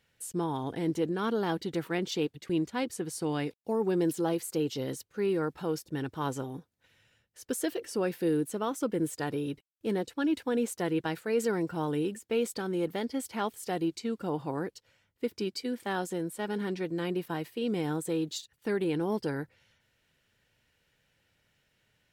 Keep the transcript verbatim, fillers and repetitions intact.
small, and did not allow to differentiate between types of soy or women's life stages, pre- or post-menopausal. Specific soy foods have also been studied in a twenty twenty study by Fraser and colleagues based on the Adventist Health Study two cohort, fifty-two thousand seven hundred ninety-five females aged thirty and older.